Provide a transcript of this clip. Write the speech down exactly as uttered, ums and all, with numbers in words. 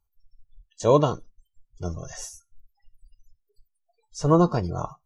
冗談の脳です。その中には